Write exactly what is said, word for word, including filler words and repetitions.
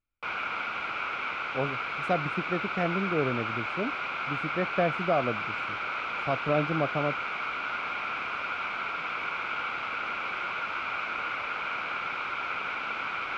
O, mesela bisikleti kendin de öğrenebilirsin. Bisiklet dersi de alabilirsin. Satrancı, matematik.